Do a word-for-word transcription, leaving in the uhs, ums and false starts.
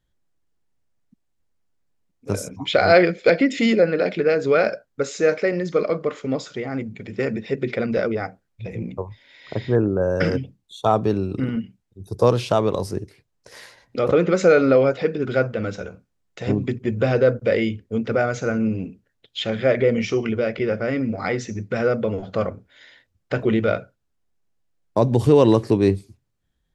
بس مش عارف، اكيد في، لان الاكل ده اذواق، بس هتلاقي النسبه الاكبر في مصر يعني بت- بتحب الكلام ده قوي يعني، أكيد فاهمني؟ طبعا. أكل ال- الشعب ال- امم. الفطار الشعبي الأصيل. لو طب طب انت مثلا لو هتحب تتغدى مثلا، مم. تحب تدبها دبه ايه وانت بقى مثلا شغال جاي من شغل بقى كده فاهم، وعايز تدبها دبه محترم، تاكل ايه بقى؟ أطبخ إيه ولا أطلب إيه؟